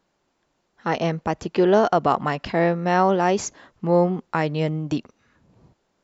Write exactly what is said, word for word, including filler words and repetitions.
I Am particular about My Caramelized Maui Onion Dip